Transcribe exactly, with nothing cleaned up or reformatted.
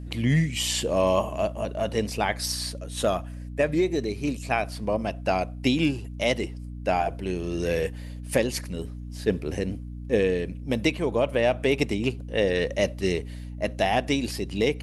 lys og, og, og den slags. Så der virkede det helt klart som om, at der er del af det, der er blevet øh, falsknet, simpelthen. Øh, men det kan jo godt være begge dele, øh, at, øh, at der er dels et læk,